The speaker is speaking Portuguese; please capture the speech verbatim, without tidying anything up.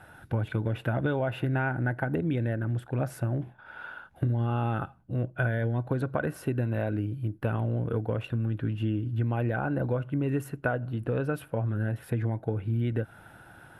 esporte que eu gostava, eu achei na, na academia, né? Na musculação, uma, um, é, uma coisa parecida, né? Ali. Então, eu gosto muito de, de malhar, né? Eu gosto de me exercitar de todas as formas, né? Seja uma corrida.